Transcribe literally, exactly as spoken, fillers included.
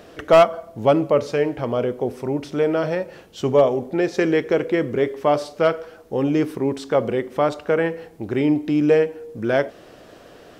का one percent हमारे को फ्रूट्स लेना है। सुबह उठने से लेकर के ब्रेकफास्ट तक ओनली फ्रूट्स का ब्रेकफास्ट करें। ग्रीन टी लें, ब्लैक